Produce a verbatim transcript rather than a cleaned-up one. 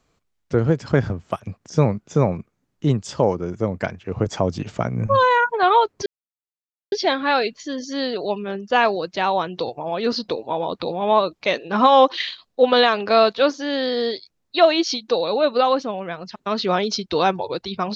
对，会会很烦，这种这种硬凑的这种感觉会超级烦的。对啊，然后之前还有一次是我们在我家玩躲猫猫，又是躲猫猫，躲猫猫 again，然后我们两个就是又一起躲了，我也不知道为什么我们两个常常喜欢一起躲在某个地方。